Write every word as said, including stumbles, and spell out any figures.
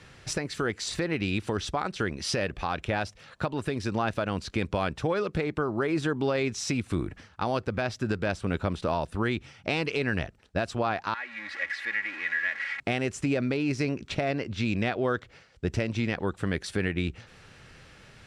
Thanks for Xfinity for sponsoring said podcast. A couple of things in life I don't skimp on. Toilet paper, razor blades, seafood. I want the best of the best when it comes to all three. And internet. That's why I use Xfinity Internet. And it's the amazing ten G network. The ten G network from Xfinity.